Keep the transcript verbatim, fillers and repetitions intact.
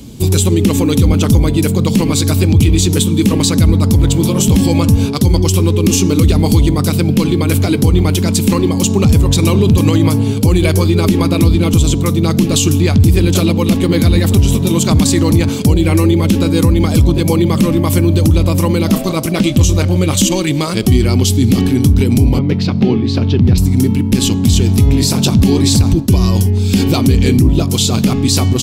Ούτε στο μικρόφωνο κι όμαντζα ακόμα γυρεύω το χρώμα. Σε κάθε μου κίνηση μες στον τη βρώμα. Σαν κάνω τα κόμπλεξ μου δώρο στο χώμα. Ακόμα κοστώνω το νου σου με λόγια μαγωγήμα. Κάθε μου κολλήμα, νεύκαλε πόνημα και κάτσε φρόνημα. Ώσπου να έβρω ξανά όλο το νόημα. Όνειρα επώδυνα βήματα, νόδυνα τζόσα σε πρώτη να ακούν τα σουλία. Ήθελε τζάλα πολλά πιο μεγάλα, γι' αυτό και στο τέλος γάμα ηρωνία. Όνειρα ανώνυμα και τα τερώνυμα. Έλκονται μόνιμα, γνώριμα. Φαίνονται ούλα τα δρόμενα καυκόδα πριν να γλιτώσω τα επόμενα σώριμα. Επήρα μου στην άκρη του κρεμού, μα με ξαπόλυσα. Και μια στιγμή πριν πέσω πίσω, εδίκλεισα. Τσαπόρισα που πάω. Δάμε ενούλα όσα αγάπησα.